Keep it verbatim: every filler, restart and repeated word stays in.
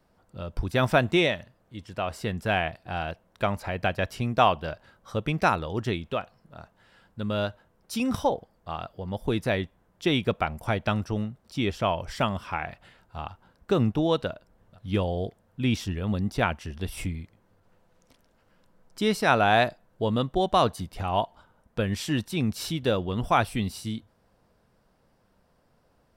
呃浦江饭店，一直到现在呃刚才大家听到的河滨大楼这一段啊。那么今后啊，我们会在这个板块当中介绍上海啊更多的有历史人文价值的区域。接下来我们播报几条本市近期的文化讯息。